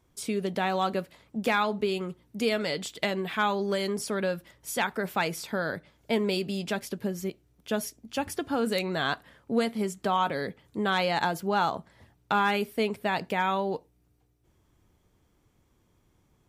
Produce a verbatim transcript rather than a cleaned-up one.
to the dialogue of Gao being damaged and how Lin sort of sacrificed her, and maybe juxtaposing just juxtaposing that with his daughter Naya as well. I think that Gao